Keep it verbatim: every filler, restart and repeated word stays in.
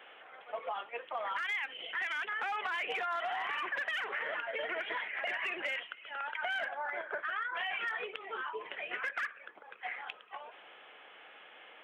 Anna, Anna, oh my god! It's zoomed in.